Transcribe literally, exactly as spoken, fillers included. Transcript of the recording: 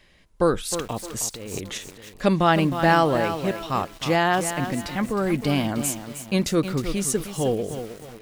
burst off the stage, combining ballet, hip-hop, jazz, and contemporary dance into a cohesive whole.